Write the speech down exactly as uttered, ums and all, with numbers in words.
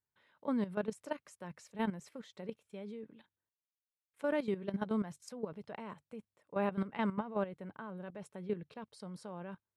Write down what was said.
Och nu var det strax dags för hennes första riktiga jul. Förra julen hade hon mest sovit och ätit, och även om Emma varit den allra bästa julklapp som Sara,